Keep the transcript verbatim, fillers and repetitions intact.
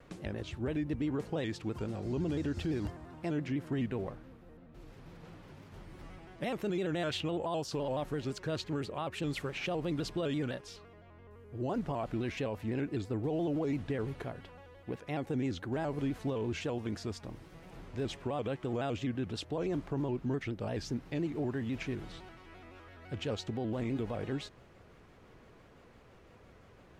and it's ready to be replaced with an Eliminator two energy-free door. Anthony International also offers its customers options for shelving display units. One popular shelf unit is the roll-away dairy cart with Anthony's Gravity Flow shelving system. This product allows you to display and promote merchandise in any order you choose. Adjustable lane dividers,